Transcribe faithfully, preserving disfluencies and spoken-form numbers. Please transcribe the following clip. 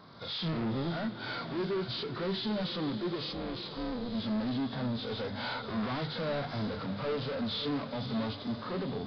Mm-hmm. Huh? Whether it's gracing us on the bigger small screen with his amazing talents as a writer and a composer and singer of the most incredible